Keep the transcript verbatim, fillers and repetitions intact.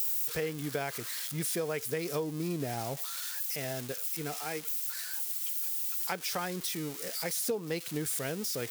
paying you back, and you feel like they owe me now. And, you know, I, I'm trying to, I still make new friends. Like,